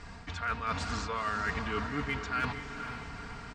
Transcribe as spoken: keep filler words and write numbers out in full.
Time lapses are. I can do a moving time.